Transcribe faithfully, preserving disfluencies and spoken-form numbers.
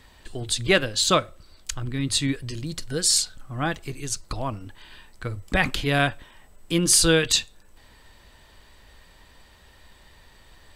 altogether. So I'm going to delete this. All right, it is gone. Go back here, insert,